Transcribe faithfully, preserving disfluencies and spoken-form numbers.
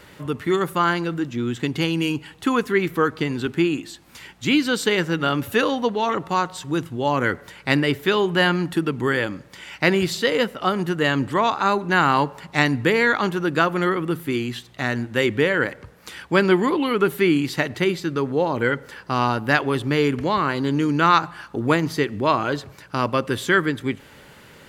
the purifying of the Jews, containing two or three firkins apiece. Jesus saith to them, Fill the water pots with water. And they filled them to the brim. And he saith unto them, Draw out now, and bear unto the governor of the feast. And they bear it. When the ruler of the feast had tasted the water uh, that was made wine, and knew not whence it was, uh, but the servants which